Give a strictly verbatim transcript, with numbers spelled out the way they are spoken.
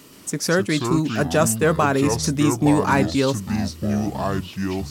surgery to adjust their bodies to these new ideals.